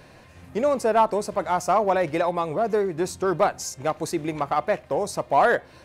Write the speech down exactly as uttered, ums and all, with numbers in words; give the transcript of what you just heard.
Hinuon sa dato sa Pag-asa, walay gilaumang weather disturbance nga posibleng makaapekto sa P A R.